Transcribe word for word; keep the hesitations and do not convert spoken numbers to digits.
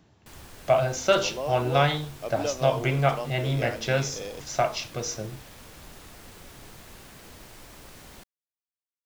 but a search online does not bring up any matches of such person.